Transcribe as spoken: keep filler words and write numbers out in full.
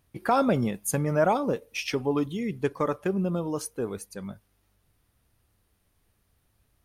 І камені – це мінерали, що володіють декоративними властивостями.